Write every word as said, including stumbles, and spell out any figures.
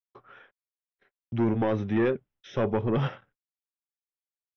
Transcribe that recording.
durmaz diye sabahına